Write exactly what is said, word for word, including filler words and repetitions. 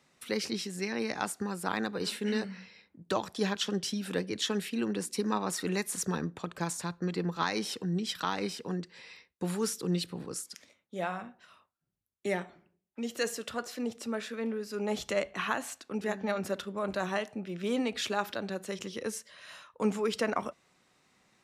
flächliche Serie erstmal sein, aber ich finde, doch, die hat schon Tiefe. Da geht schon viel um das Thema, was wir letztes Mal im Podcast hatten, mit dem Reich und nicht reich und bewusst und nicht bewusst. Ja, ja. Nichtsdestotrotz finde ich zum Beispiel, wenn du so Nächte hast, und wir hatten ja uns darüber unterhalten, wie wenig Schlaf dann tatsächlich ist und wo ich dann auch